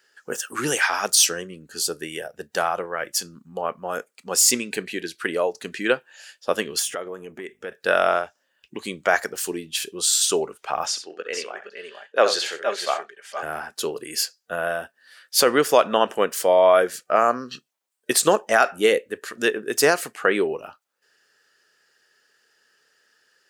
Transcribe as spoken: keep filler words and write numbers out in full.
with really hard streaming because of the uh, the data rates, and my, my, my simming computer is a pretty old computer, so I think it was struggling a bit. But uh, looking back at the footage, it was sort of passable. But anyway, but anyway, that, that was just for that was just for a bit of fun. Uh, that's all it is. Uh, so Real Flight nine point five, um, it's not out yet. The, the, it's out for pre-order.